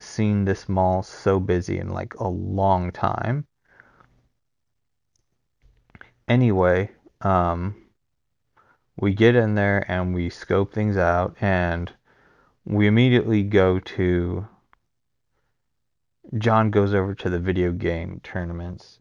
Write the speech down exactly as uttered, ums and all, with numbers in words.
seen this mall so busy in like a long time. Anyway, um, we get in there and we scope things out, and we immediately go to, John goes over to the video game tournaments,